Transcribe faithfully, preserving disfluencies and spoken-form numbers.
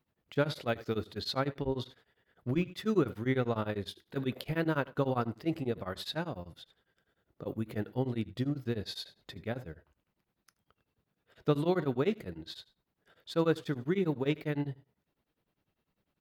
Just like those disciples, we too have realized that we cannot go on thinking of ourselves, but we can only do this together. The Lord awakens so as to reawaken